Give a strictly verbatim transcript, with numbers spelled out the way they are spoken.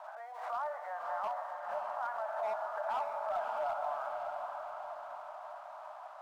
inside again now. This time I called from the outside of that arm.